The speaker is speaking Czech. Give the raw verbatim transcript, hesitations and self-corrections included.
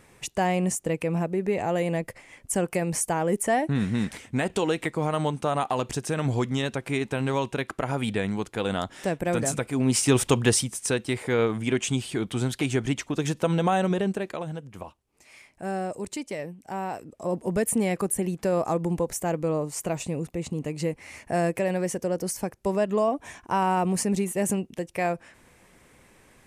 Stein s trackem Habibi, ale jinak celkem stálice. Hmm, hmm. Ne tolik jako Hannah Montana, ale přece jenom hodně taky trendoval track Praha-Vídeň od Kalina. To je pravda. Ten se taky umístil v top desítce těch výročních tuzemských žebříčků, takže tam nemá jenom jeden track, ale hned dva. Uh, určitě a obecně jako celý to album Popstar bylo strašně úspěšný, takže uh, Kalinovi se to letos fakt povedlo a musím říct, já jsem teďka